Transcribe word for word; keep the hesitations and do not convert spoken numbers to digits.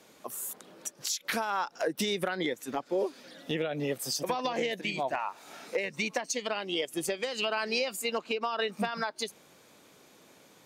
Çka ti i vran njerëzit apo? I vran njerëzit. Vallahi e dita. E dita që vran njerëzit, se veç vran njerëzit nuk i marrin femna që